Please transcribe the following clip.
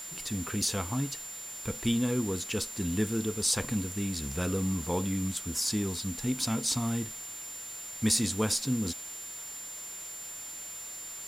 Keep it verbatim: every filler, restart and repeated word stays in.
to increase her height. Peppino was just delivered of a second of these vellum volumes with seals and tapes outside. Missus Weston was